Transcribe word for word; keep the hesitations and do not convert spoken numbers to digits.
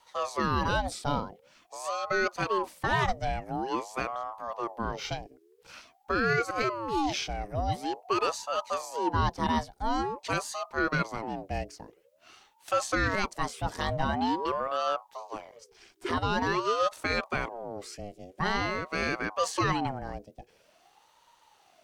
هزاران سال زیباترین فرد روی زمین بوده باشه. باز هم میشه روزی برسه که زیباتر از اون کسی پا بر زمین بگذاره. فصاحت و سخنرانی نمونه دیگه است. توانایی یک فرد در موسیقی و و و بسیاری نمونه دیگه.